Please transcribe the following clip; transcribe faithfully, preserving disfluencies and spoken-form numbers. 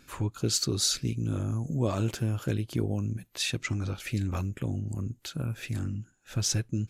vor Christus liegende uralte Religion mit, ich habe schon gesagt, vielen Wandlungen und äh, vielen Facetten.